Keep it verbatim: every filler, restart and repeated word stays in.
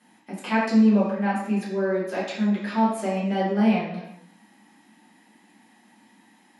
As Captain Nemo pronounced these words, I turned to Conseil and Ned Land.